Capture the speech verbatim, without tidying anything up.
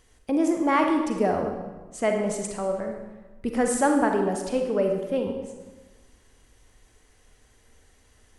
"And isn't Maggie to go?" said Missus Tulliver. "Because somebody must take away the things."